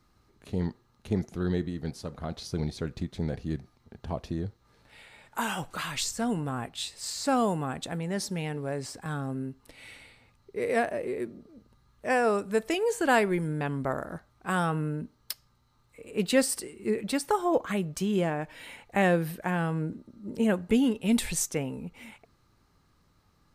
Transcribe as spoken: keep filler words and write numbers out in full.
came came through, maybe even subconsciously when you started teaching, that he had taught to you? Oh gosh, so much, so much. I mean, this man was, um, uh, oh, the things that I remember, um, it just, it, just the whole idea of, um, you know, being interesting.